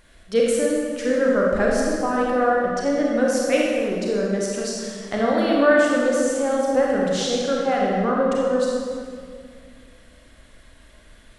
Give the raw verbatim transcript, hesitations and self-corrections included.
Dixon, true to her post of bodyguard, attended most faithfully to her mistress, and only emerged from Missus Hale's bedroom to shake her head and murmur to herself,